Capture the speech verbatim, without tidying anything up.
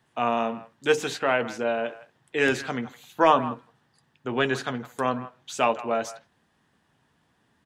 Um, this describes that it is coming from, the wind is coming from southwest.